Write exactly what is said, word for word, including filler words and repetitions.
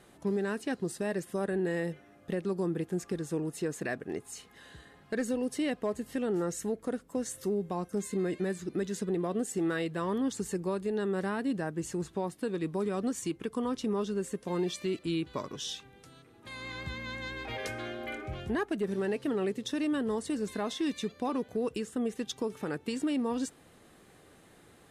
Kulminacija atmosfere stvorene predlogom britanske rezolucije o Srebrenici. Rezolucija je podsjetila na svu krhkost u balkanskim međusobnim odnosima i da ono što se godinama radi da bi se uspostavili bolji odnosi preko noći može da se poništi i poruši. Napad je prema nekim analitičarima nosio zastrašujuću poruku islamističkog fanatizma i možda